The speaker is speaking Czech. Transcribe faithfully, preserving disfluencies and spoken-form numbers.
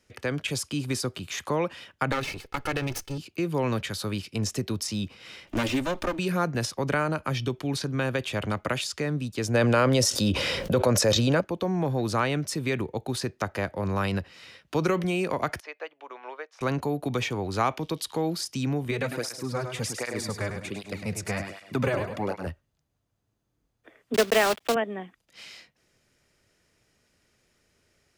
českých vysokých škol a dalších akademických i volnočasových institucí. Naživo probíhá dnes od rána až do půl sedmé večer na pražském Vítězném náměstí. Do konce října potom mohou zájemci vědu okusit také online. Podrobněji o akci teď budu mluvit s Lenkou Kubešovou Zápotockou z týmu Věda Festu za České vysoké učení technické. Dobré odpoledne. Dobré odpoledne.